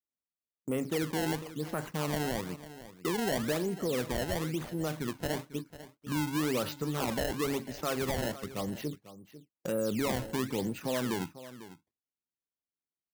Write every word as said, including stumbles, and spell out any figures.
Mentaliteyle saçmalamam lazım. Dedim ya ben ilk olarak abi ben bir sınırları korktuk, bilgiye ulaştım. Ha ben demek ki sadece ben hayatta kalmışım. Ee, bir haftalık olmuş falan dedim.